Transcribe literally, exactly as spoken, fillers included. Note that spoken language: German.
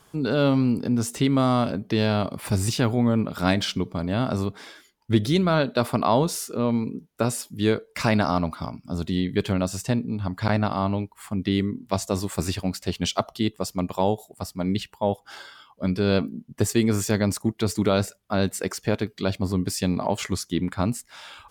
Ähm, in das Thema der Versicherungen reinschnuppern, ja? Also, wir gehen mal davon aus, ähm, dass wir keine Ahnung haben. Also, die virtuellen Assistenten haben keine Ahnung von dem, was da so versicherungstechnisch abgeht, was man braucht, was man nicht braucht. Und äh, deswegen ist es ja ganz gut, dass du da als, als Experte gleich mal so ein bisschen Aufschluss geben kannst.